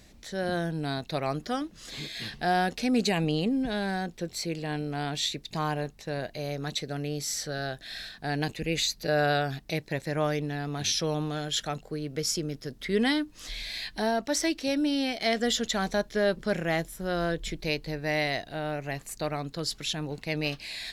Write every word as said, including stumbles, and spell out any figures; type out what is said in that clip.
në Toronto. Uh, kemi Gjamin, uh, të cilën uh, shqiptarët e Maqedonisë uh, natyrisht uh, e preferojnë më shumë shkanku i besimit të tyne. Uh, pastaj kemi edhe shoqatat për rreth uh, qyteteve uh, rreth Torontos, për shembull kemi